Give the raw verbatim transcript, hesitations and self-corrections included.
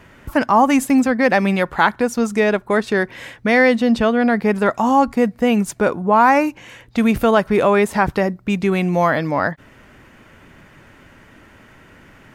And all these things are good. I mean, your practice was good. Of course, your marriage and children are good. They're all good things. But why do we feel like we always have to be doing more and more?